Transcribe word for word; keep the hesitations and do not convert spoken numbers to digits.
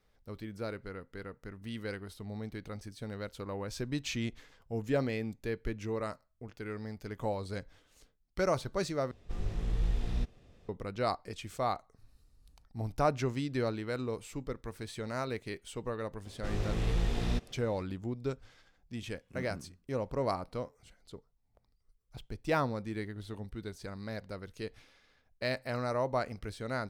da utilizzare per, per, per vivere questo momento di transizione verso la U S B C, ovviamente peggiora ulteriormente le cose. Però se poi si va sopra già e ci fa montaggio video a livello super professionale, che sopra quella professionalità lì c'è Hollywood, dice ragazzi io l'ho provato, cioè, insomma, aspettiamo a dire che questo computer sia una merda, perché è, è una roba impressionante.